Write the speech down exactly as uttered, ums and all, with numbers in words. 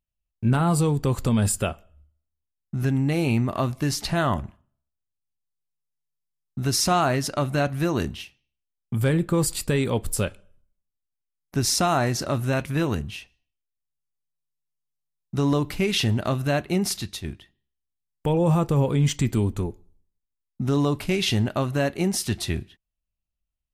Názov tohto mesta. The name of this town. The size of that village. Veľkosť tej obce. The size of that village. The location of that institute. Poloha toho inštitútu. The location of that institute.